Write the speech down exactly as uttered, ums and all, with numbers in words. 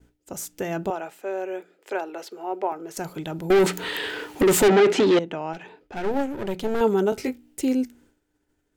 Fast det är bara för föräldrar som har barn med särskilda behov. Och då får man ju tio dagar per år. Och det kan man använda till, till